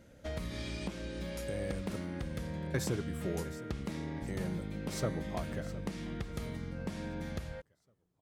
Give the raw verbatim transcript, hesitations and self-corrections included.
And I said it before in several podcasts.